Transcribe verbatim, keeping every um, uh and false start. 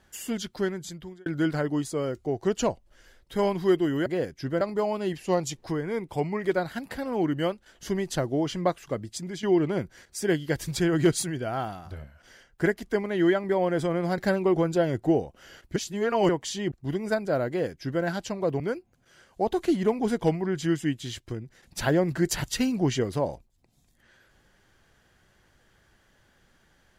수술 직후에는 진통제를 늘 달고 있어야 했고 그렇죠. 퇴원 후에도 요약에 주변 병원에 입소한 직후에는 건물 계단 한 칸을 오르면 숨이 차고 심박수가 미친 듯이 오르는 쓰레기 같은 체력이었습니다. 네. 그랬기 때문에 요양병원에서는 환카는 걸 권장했고 시니웨너 역시 무등산 자락에 주변의 하천과 돕는 어떻게 이런 곳에 건물을 지을 수 있지 싶은 자연 그 자체인 곳이어서